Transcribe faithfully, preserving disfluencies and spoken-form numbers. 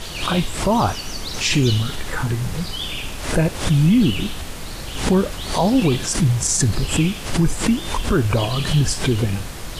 I thought, she remarked cuttingly, that you were always in sympathy with the upper dog, Mister Van.